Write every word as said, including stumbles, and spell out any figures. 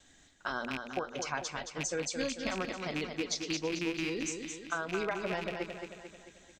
Um, port attachment, and so it's really camera dependent which cable you use. Um, we recommend a